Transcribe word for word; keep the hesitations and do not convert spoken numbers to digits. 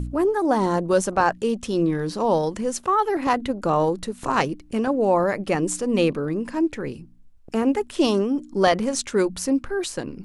When the lad was about eighteen years old, his father had to go to fight in a war against a neighboring country, and the king led his troops in person.